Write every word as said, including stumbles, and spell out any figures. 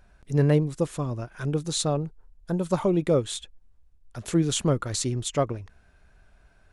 In the name of the Father, and of the Son, and of the Holy Ghost. And through the smoke I see him struggling.